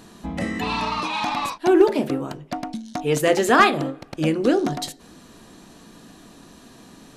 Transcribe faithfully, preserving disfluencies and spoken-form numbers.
Oh, look, everyone. Here's their designer, Ian Wilmot.